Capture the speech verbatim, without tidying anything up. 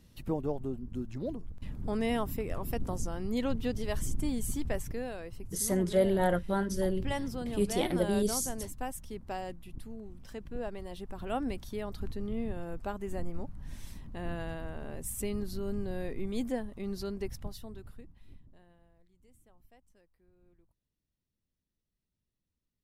un petit peu en dehors de, de, du monde. On est en fait, en fait dans un îlot de biodiversité ici parce que euh, effectivement on est en pleine zone urbaine euh, dans un espace qui n'est pas du tout très peu aménagé par l'homme mais qui est entretenu euh, par des animaux. Euh, c'est une zone humide, une zone d'expansion de crues.